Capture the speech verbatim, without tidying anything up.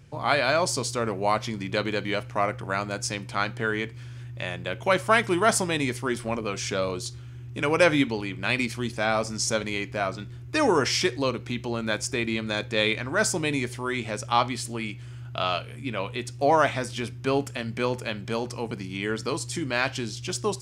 I, I also started watching the W W F product around that same time period, and uh, quite frankly, WrestleMania three is one of those shows, you know, whatever you believe, ninety-three thousand, seventy-eight thousand, there were a shitload of people in that stadium that day, and WrestleMania three has obviously, uh, you know, its aura has just built and built and built over the years. Those two matches, just those